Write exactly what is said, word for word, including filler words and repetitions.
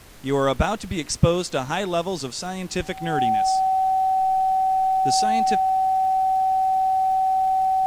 You are about to be exposed to high levels of scientific nerdiness. The scientific...